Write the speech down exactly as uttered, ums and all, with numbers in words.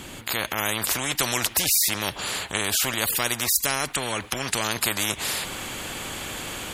ha influito moltissimo eh, sugli affari di Stato, al punto anche di